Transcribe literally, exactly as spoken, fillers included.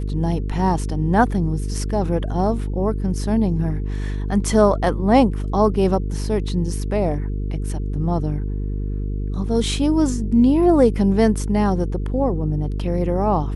The night passed, and nothing was discovered of or concerning her, until at length all gave up the search in despair, except the mother, although she was nearly convinced now that the poor woman had carried her off.